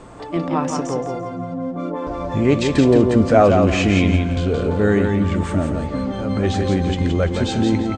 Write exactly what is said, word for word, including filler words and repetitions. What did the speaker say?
Impossible. The H two O two thousand machine is uh, very user-friendly. Uh, basically, you just need electricity.